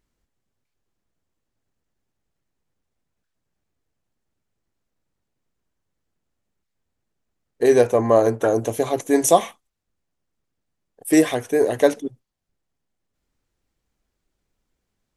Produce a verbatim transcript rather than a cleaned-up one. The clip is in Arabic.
ايه ده؟ طب ما انت انت في حاجتين صح. في حاجتين اكلت.